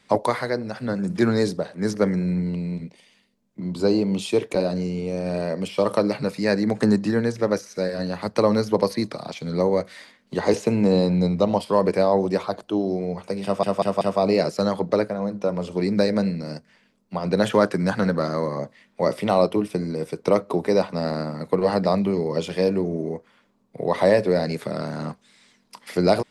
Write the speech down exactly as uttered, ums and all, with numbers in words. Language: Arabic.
اوقع حاجه ان احنا نديله نسبه نسبه من من- زي من الشركه يعني، آه، من الشراكه اللي احنا فيها دي ممكن نديله نسبه، بس يعني حتى لو نسبه بسيطه عشان اللي هو يحس ان ان ده المشروع بتاعه ودي حاجته ومحتاج يخاف يخاف يخاف يخاف عليها. اصل انا خد بالك انا وانت مشغولين دايما، آه، وما عندناش وقت ان احنا نبقى واقفين على طول في ال- في التراك وكده. احنا كل واحد عنده اشغال و- وحياته يعني. ف في الاغلب